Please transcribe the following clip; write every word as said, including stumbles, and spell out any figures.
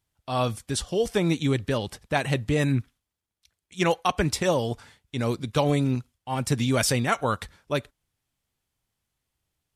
of this whole thing that you had built that had been, you know, up until, you know, going onto the U S A Network, like,